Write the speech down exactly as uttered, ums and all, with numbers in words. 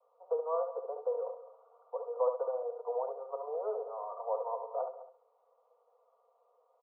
treinta y nueve, setenta y dos. Cualquier cosa me se comunica conmigo y nos, nos volvemos a contactar.